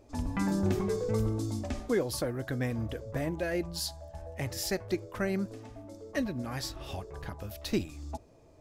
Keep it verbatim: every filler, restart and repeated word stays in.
We also recommend Band-Aids, antiseptic cream and a nice hot cup of tea.